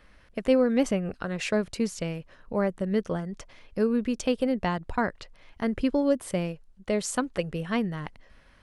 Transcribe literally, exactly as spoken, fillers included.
If they were missing on a Shrove Tuesday or at the Mid-Lent, it would be taken in bad part, and people would say, "There's something behind that."